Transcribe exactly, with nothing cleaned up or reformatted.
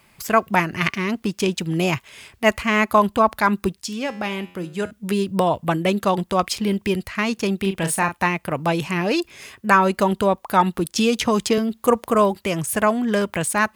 ស្រុកបានអះអាងពីជ័យជំនះដែលថាកងទ័ពកម្ពុជាបានប្រយុទ្ធវាយបកបណ្ដេញកងទ័ពឈ្លានពានថៃចេញពីប្រាសាទតាក្របីហើយដោយកងទ័ពកម្ពុជាឈរជើងគ្រប់គ្រងទាំងស្រុងលើប្រាសាទ